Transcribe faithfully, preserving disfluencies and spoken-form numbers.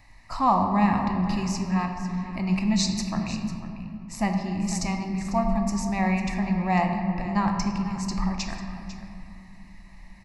Call round in case you have any commissions for me, said he, standing before Princess Mary, turning red, but not taking his departure.